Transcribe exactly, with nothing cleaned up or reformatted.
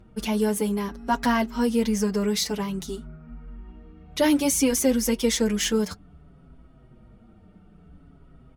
رکیا زینب و قلب‌های ریز و درشت و رنگی. جنگ سی و سه روزه که شروع شد